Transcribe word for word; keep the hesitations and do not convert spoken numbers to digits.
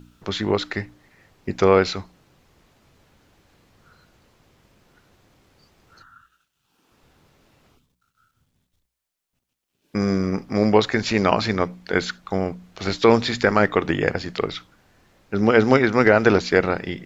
pues y bosque y todo eso. Mm, un bosque en sí no, sino es como, pues es todo un sistema de cordilleras y todo eso. Es muy, es muy, es muy grande la sierra y,